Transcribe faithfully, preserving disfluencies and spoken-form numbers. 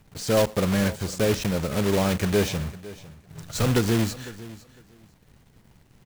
itself but a manifestation of an underlying condition. Some disease